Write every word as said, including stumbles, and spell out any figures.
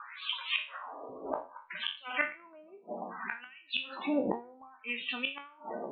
After two minutes, I realized your aroma is coming out.